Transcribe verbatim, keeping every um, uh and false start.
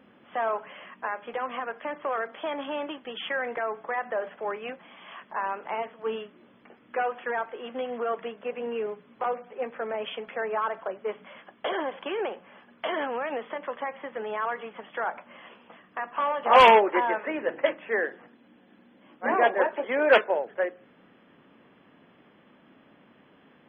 So uh, if you don't have a pencil or a pen handy, be sure and go grab those for you. Um, as we go throughout the evening, we'll be giving you both information periodically. This, excuse me, we're in the Central Texas and the allergies have struck. I apologize. Oh, did um, you see the pictures? My no, God, they're beautiful. They,